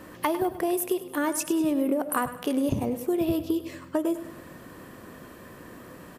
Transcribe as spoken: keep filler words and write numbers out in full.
I hope guys कि आज की ये वीडियो आपके लिए हेल्पफुल रहेगी। और गाइस